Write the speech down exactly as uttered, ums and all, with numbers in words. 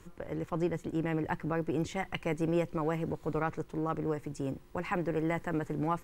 لفضيلة الإمام الأكبر بإنشاء أكاديمية مواهب وقدرات للطلاب الوافدين، والحمد لله تمت الموافقة